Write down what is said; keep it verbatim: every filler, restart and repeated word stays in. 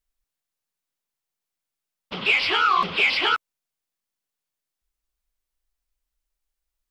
Guess who? Guess who?